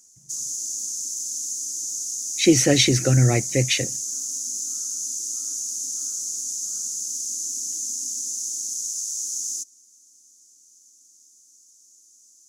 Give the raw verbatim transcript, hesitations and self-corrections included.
She says she's going to write fiction.